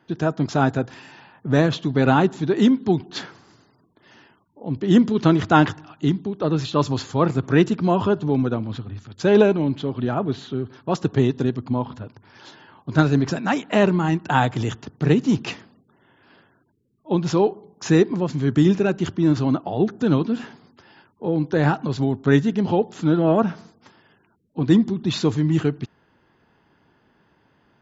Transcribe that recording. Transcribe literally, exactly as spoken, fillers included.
hat und gesagt hat, wärst du bereit für den Input? Und bei Input habe ich gedacht, Input, ah, das ist das, was vor der Predigt macht, wo man dann mal so ein bisschen erzählen und so ein bisschen auch, was, was der Peter eben gemacht hat. Und dann hat er mir gesagt, nein, er meint eigentlich die Predigt. Und so sieht man, was man für Bilder hat. Ich bin so ein Alter, oder? Und er hat noch das Wort Predigt im Kopf, nicht wahr? Und Input ist so für mich etwas